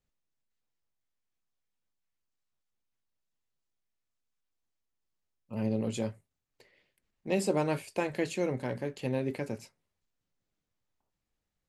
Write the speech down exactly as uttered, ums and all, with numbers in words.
Aynen hoca. Neyse ben hafiften kaçıyorum kanka. Kendine dikkat et.